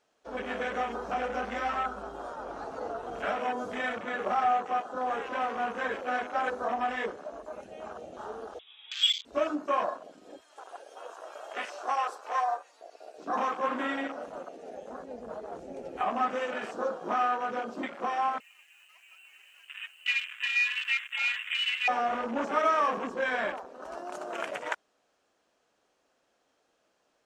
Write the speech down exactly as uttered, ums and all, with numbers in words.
বেগম খালেদা জিয়া এবং বিএনপির ভারপ্রাপ্ত চেয়ারম্যান তারেক রহমানের অত্যন্ত বিশ্বস্ত সহকর্মী, আমাদের শ্রদ্ধাভাজন শিক্ষক মোশাররফ হোসেন।